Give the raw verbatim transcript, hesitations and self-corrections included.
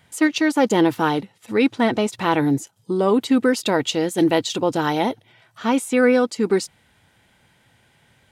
Searchers identified three plant-based patterns: low tuber starches and vegetable diet, high cereal tubers.